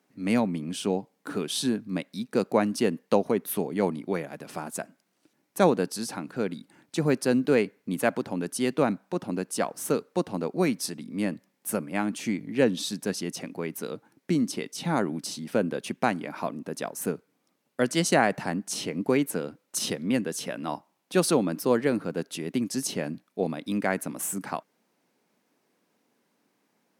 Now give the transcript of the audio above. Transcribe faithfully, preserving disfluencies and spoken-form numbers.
没有明说，可是每一个关键都会左右你未来的发展。在我的职场课里，就会针对你在不同的阶段、不同的角色、不同的位置里面，怎么样去认识这些潜规则，并且恰如其分的去扮演好你的角色。而接下来谈潜规则，前面的潜哦，就是我们做任何的决定之前，我们应该怎么思考。